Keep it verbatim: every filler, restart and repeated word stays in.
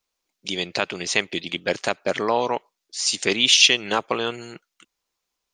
Diventato un esempio di libertà per loro, si ferisce Napoleon